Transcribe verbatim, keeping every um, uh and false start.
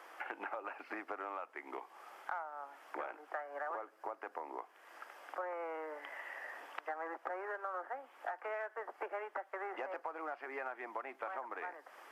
No, la, sí, pero no la tengo. Ah, qué bueno, bonita era. ¿Cuál, ¿Cuál te pongo? Pues... ya me he distraído, no lo sé. ¿A qué tijeritas que dices? Ya te pondré unas sevillanas bien bonitas, bueno, hombre. Vale.